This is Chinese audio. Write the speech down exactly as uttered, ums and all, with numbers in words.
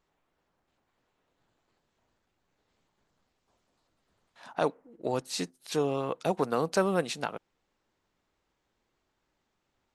哎，我记着，哎，我能再问问你是哪个